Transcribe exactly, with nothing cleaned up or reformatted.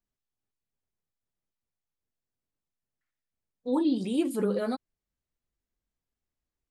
O livro, eu não.